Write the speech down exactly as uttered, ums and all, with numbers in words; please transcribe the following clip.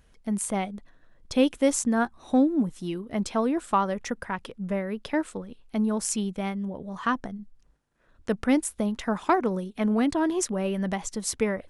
and said, "Take this nut home with you and tell your father to crack it very carefully, and you'll see then what will happen." The prince thanked her heartily and went on his way in the best of spirits.